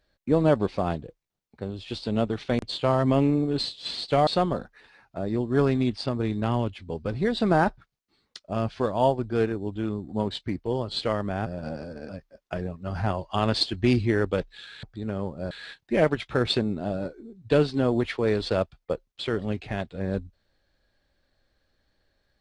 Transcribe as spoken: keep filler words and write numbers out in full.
you'll never find it, because it's just another faint star among the star summer. Uh, you'll really need somebody knowledgeable. But here's a map uh, for all the good it will do most people, a star map. Uh, I, I don't know how honest to be here, but you know, uh, the average person uh, does know which way is up, but certainly can't uh,